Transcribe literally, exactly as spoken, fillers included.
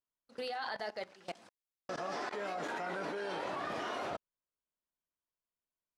शुक्रिया अदा करती है। आपके आस्थाने पे